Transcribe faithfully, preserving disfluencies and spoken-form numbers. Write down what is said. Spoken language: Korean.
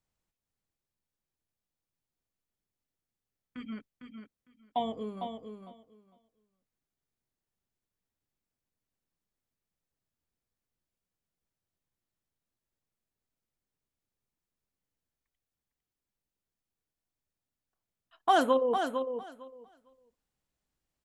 음음, 음음, 어어, 어어. 아, 너,